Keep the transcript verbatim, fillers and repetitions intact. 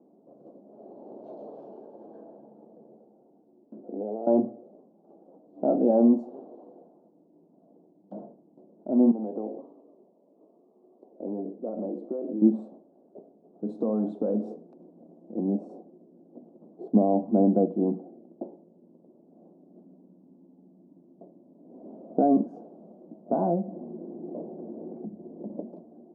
Realign at the ends and in the middle. And that makes great use for storage space in this small main bedroom. Thanks. Bye.